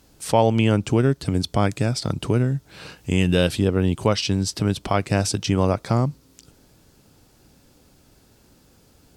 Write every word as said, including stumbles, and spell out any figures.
follow me on Twitter, Timmons Podcast on Twitter. And uh, if you have any questions, Timmons Podcast at gmail dot com.